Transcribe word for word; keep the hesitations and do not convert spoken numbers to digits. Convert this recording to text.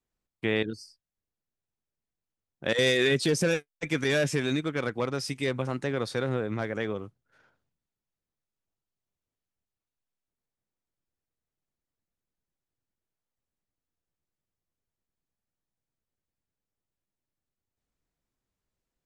Que es- eh, de hecho, ese era el que te iba a decir. El único que recuerdo así que es bastante grosero es McGregor.